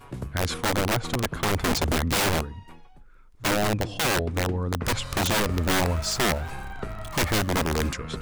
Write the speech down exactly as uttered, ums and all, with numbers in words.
As for the rest of the contents of that gathering, though on the whole they were the best preserved of all I saw, I had little interest.